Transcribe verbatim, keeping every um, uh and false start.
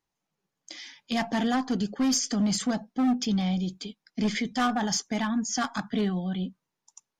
E ha parlato di questo nei suoi appunti inediti: rifiutava la speranza a priori.